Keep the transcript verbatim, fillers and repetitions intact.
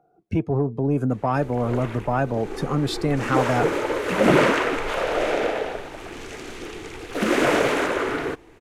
people who believe in the Bible or love the Bible to understand how that